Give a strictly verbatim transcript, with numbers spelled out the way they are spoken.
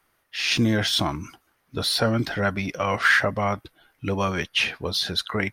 Schneerson, the seventh Rebbe of Chabad Lubavitch, was his great-grandfather.